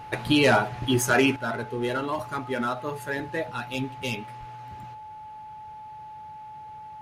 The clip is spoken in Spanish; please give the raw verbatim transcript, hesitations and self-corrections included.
Kia y Sarita retuvieron los campeonatos frente a Inc Inc